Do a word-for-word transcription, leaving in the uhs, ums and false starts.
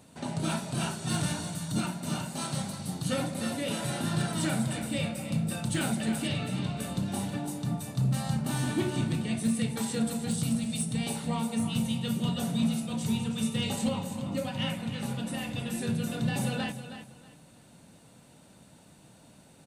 Just a kick, just a kick, just a kick. We keep it gangsta safe for shelter for sheezy. We stay crunk, it's easy to pull up. We just smoke trees and we stay drunk. You're an activist, I'm attacking the center of the black, the light.